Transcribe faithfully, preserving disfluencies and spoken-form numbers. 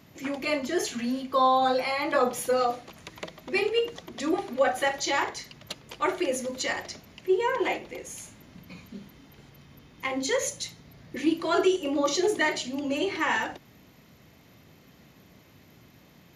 You can just recall and observe. When we do WhatsApp chat or Facebook chat, we are like this. And just recall the emotions that you may have